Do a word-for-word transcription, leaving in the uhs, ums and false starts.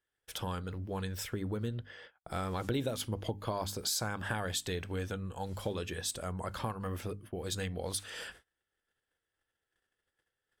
lifetime and one in three women. Um, I believe that's from a podcast that Sam Harris did with an oncologist. Um, I can't remember what his name was.